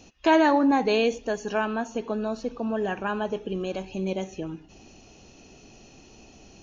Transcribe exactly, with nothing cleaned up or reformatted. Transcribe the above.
Cada una de estas ramas se conoce como la rama de primera generación.